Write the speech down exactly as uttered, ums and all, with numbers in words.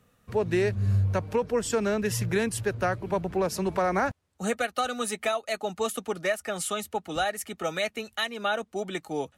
Poder estar tá proporcionando esse grande espetáculo para a população do Paraná. O repertório musical é composto por dez canções populares que prometem animar o público.